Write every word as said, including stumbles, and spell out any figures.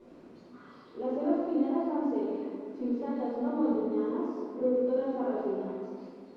Les seves cuineres van ser, ciutats no molt llunyanes, productores de refinats.